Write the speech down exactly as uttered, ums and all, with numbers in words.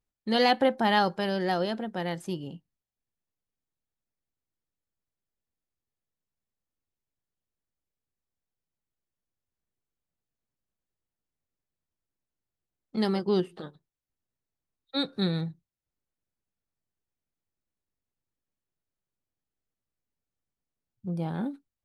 No la he preparado, pero la voy a preparar, sigue. No me gusta. Mm, mm. Ya.